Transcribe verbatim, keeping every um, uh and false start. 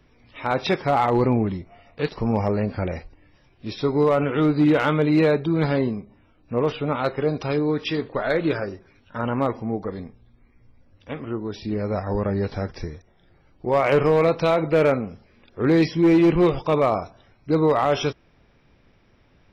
حاجة كعورن ولي عدكم وهالين كله يسقوا عن عودي عملية دون هين نرشنا عكرن تهيو شيب كعادي هاي أنا مالكم موقبين عمرو سيادة عورية تاكتي وعرولة تاقدرن عليس ويروح قبا قبو عاشت